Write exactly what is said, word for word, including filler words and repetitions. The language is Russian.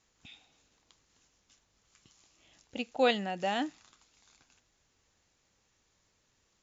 прикольно да